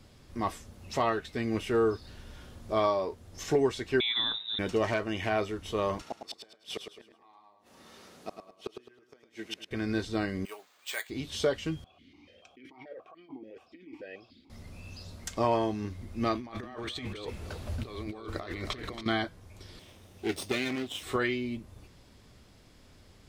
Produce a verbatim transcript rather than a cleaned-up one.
my fire extinguisher, uh, floor security. You know, do I have any hazards? Uh, uh, so these are the things you're checking in this zone. You'll check each section. If I had a problem with anything, um, my, my driver's seat belt doesn't work. I can click on that. It's damaged, frayed.